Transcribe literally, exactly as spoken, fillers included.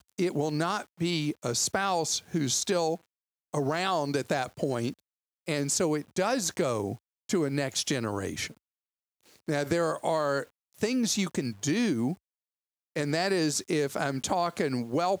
it will not be a spouse who's still around at that point. And so it does go to a next generation. Now, there are things you can do, and that is if I'm talking well